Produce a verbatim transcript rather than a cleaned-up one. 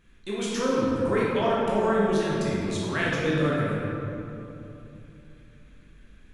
It was true. The great auditorium was empty. It was gradually darkening.